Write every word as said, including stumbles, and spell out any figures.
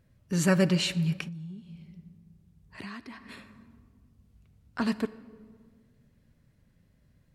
Zavedeš mě k ní? Ráda. Ale pr-